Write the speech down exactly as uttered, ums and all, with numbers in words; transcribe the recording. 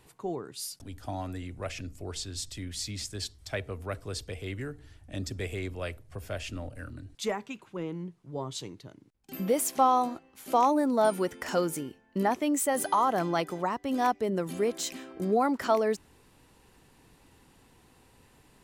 Of course. We call on the Russian forces to cease this type of reckless behavior and to behave like professional airmen. Jackie Quinn, Washington. This fall, fall in love with cozy. Nothing says autumn like wrapping up in the rich, warm colors